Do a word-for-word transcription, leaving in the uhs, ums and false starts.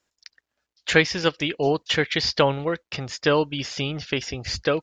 Traces of the old church's stonework can still be seen facing Stoke